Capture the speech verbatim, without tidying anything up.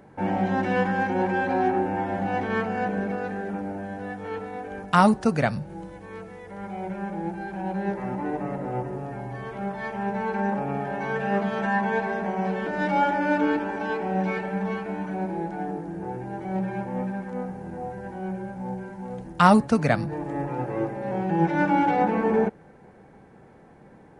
Autogram. Autogram.